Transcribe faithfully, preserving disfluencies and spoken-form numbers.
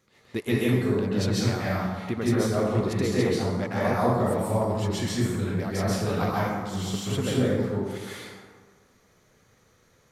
Det endegående, ligesom er det, man siger om på det sted, som man er afgørende for, om du succesfuldt vil være til eller ej, så du selv er på.